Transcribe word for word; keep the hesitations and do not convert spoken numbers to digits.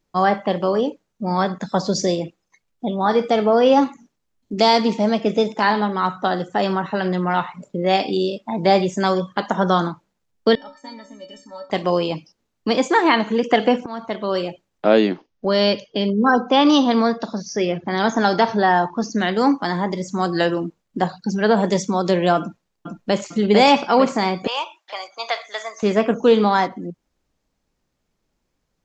مواد تربوية ومواد تخصصية. المواد التربوية ده بيفهمك ازاي تتعامل مع الطالب في أي مرحلة من المراحل، ابتدائي إعدادي ثانوي حتى حضانة. كل الأقسام لازم يدرسوا مواد تربوية، من اسمها يعني كلية تربية في مواد تربوية. ايوه. والنوع التاني هي المواد التخصصية، فأنا مثلا لو داخلة قسم علوم فأنا هدرس مواد العلوم، داخل قسم رياضة هدرس مواد الرياضة. بس في البداية في أول سنتين كانت إن أنت لازم تذاكر كل المواد.